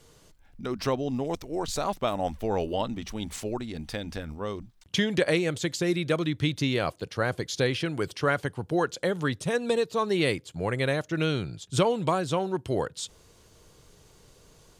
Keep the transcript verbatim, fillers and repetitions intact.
No trouble north or southbound on four oh one between forty and ten ten Road. Tune to A M six eighty W P T F, the traffic station with traffic reports every ten minutes on the eights, morning and afternoons. Zone by zone reports.